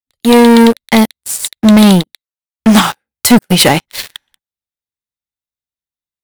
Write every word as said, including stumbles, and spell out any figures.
You, it's me. No, too cliche.